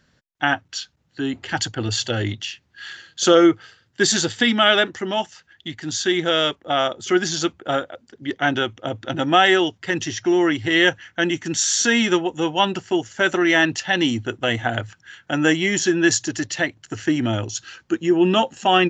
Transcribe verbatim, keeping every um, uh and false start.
at the caterpillar stage. So this is a female emperor moth. You can see her, uh, sorry, this is a, uh, and a, a, and a male Kentish glory here, and you can see the, the wonderful feathery antennae that they have, and they're using this to detect the females. But you will not find